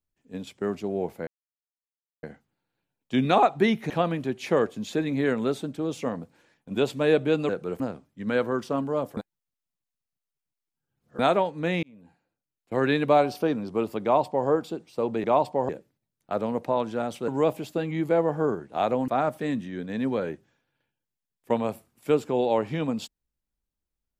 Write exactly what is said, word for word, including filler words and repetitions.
in spiritual warfare. Do not be coming to church and sitting here and listening to a sermon. And this may have been the, but no, you may have heard some rougher. And I don't mean to hurt anybody's feelings, but if the gospel hurts it, so be it. The gospel hurts it. I don't apologize for that. The roughest thing you've ever heard. I don't, if I offend you in any way, from a physical or human